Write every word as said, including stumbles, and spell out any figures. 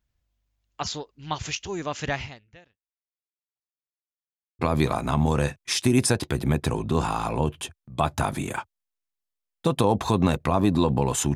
Alltså, man förstår ju varför det händer. Plavila na more štyridsaťpäť metrov dlhá loď Batavia. Toto obchodné plavidlo bolo súčasťou